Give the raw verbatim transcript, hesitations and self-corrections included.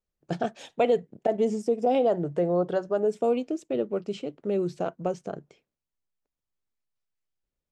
Bueno, tal vez estoy exagerando. Tengo otras bandas favoritas, pero Portishead me gusta bastante.